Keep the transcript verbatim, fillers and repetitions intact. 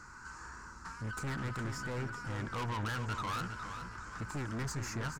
You can't make a mistake and over-rev the car. You can't miss a shift.